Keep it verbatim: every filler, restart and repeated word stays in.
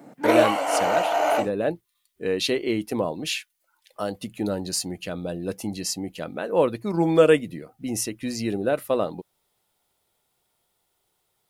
Helen sever. Helen e, şey eğitim almış. Antik Yunancası mükemmel, Latincesi mükemmel. Oradaki Rumlara gidiyor. bin sekiz yüz yirmiler falan bu.